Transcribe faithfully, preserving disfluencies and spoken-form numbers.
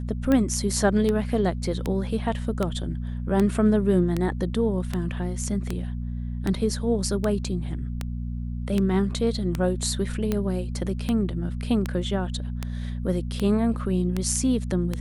The prince, who suddenly recollected all he had forgotten, ran from the room and at the door found Hyacinthia, and his horse awaiting him. They mounted and rode swiftly away to the kingdom of King Kojata, where the king and queen received them with